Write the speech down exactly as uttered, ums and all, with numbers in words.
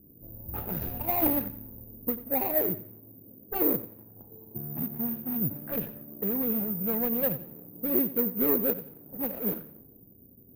ปิดไฟเอ้ย no one here please don't do this